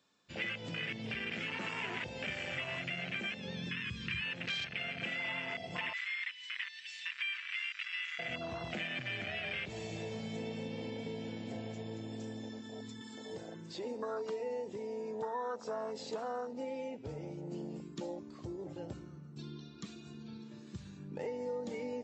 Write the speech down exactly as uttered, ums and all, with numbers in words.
寂寞夜里我在想你，为你我哭了，没有你